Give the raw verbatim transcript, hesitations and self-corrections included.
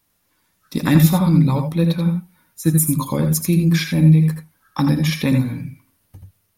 Die einfachen Laubblätter sitzen kreuzgegenständig an den Stängeln.